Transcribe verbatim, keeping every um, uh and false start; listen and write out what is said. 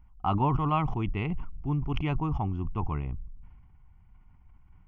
আগৰতলাৰ সৈতে পোনপটীয়াকৈ সংযুক্ত কৰে।